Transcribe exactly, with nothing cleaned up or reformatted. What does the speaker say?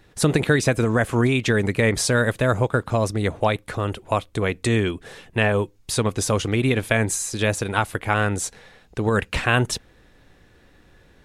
Something Curry said to the referee during the game: "Sir, if their hooker calls me a white cunt, what do I do?" Now, some of the social media defence suggested in Afrikaans the word can't